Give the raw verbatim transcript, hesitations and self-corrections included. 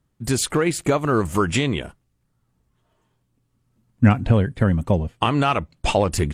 disgraced governor of Virginia. Not Terry, Terry McAuliffe. I'm not a politic